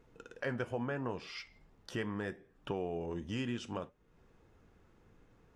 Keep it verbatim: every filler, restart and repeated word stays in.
ενδεχομένως και με το γύρισμα